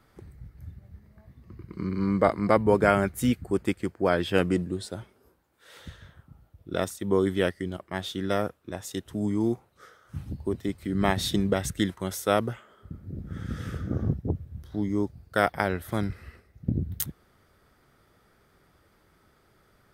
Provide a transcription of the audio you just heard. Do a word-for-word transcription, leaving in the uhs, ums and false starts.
M'ba m'ba garanti côté que pour jamber de l'eau ça. Là c'est bon rivière que notre machine là, là c'est tout yo côté que machine bascule prend sable pour yo ka alfan.